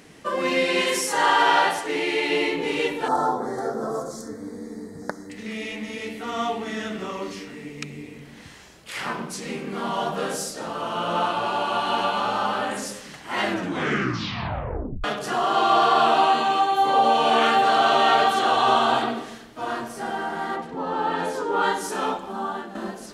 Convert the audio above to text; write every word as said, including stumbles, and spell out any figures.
We sat beneath the willow tree, beneath the willow tree, counting all the stars, and waiting the dawn, for the dawn. But that was once upon a time.